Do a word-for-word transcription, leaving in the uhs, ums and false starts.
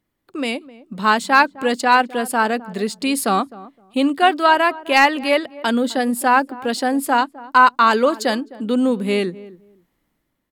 मे भाषाक प्रचार प्रसारक दृष्टिसँ हिनकर द्वारा कयल गेल अनुशंसाक प्रशंसा आ आलोचना दुनू भेल।